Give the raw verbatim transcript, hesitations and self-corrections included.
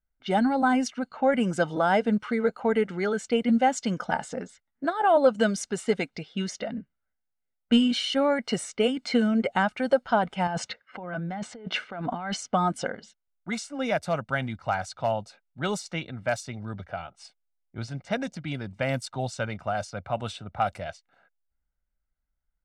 generalized recordings of live and pre-recorded real estate investing classes, not all of them specific to Houston. Be sure to stay tuned after the podcast for a message from our sponsors. Recently, I taught a brand new class called Real Estate Investing Rubicons. It was intended to be an advanced goal-setting class that I published to the podcast.